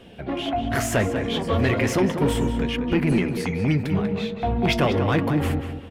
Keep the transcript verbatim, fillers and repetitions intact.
receitas, marcação de consultas, pagamentos e muito mais. Instale o MyConf